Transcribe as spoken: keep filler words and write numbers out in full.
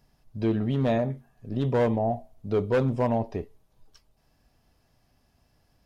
de lui-même, librement, de bonne volonté.